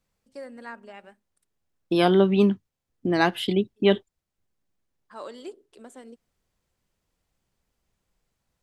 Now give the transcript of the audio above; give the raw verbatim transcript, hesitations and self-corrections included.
كده نلعب لعبة. يلا بينا. نلعبش ليه؟ يلا. هقولك مثلا